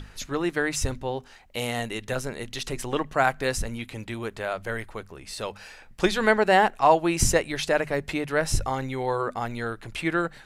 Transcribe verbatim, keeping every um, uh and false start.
It's really very simple, and it doesn't. It just takes a little practice, and you can do it uh, very quickly. So please remember that. Always set your static I P address on your on your computer